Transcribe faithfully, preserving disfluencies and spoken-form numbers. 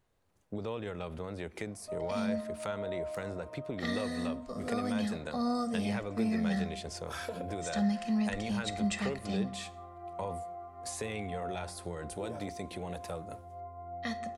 With all your loved ones, your kids, your wife, your family, your friends, like people you love, love. You can imagine them. And you have a good imagination, so do that. And you have the privilege of saying your last words. What do you think you want to tell them? At the